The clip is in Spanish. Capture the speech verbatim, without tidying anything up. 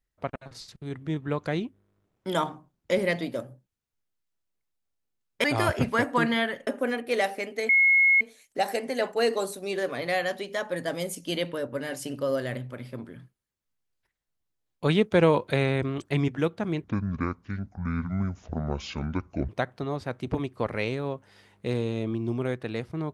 para subir mi blog ahí? No, es gratuito. Es Ah, gratuito y puedes perfecto. poner, puedes poner que la gente, la gente lo puede consumir de manera gratuita, pero también si quiere puede poner cinco dólares, por ejemplo. Oye, pero em, en mi blog también Tendría que incluir mi información de contacto, ¿no? O sea, tipo mi correo, eh, mi número de teléfono.